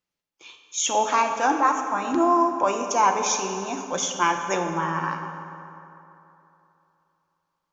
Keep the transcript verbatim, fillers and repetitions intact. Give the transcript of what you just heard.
شوهرجان رفت پایین و با یه جعبه شیرینی خوشمزه اومد.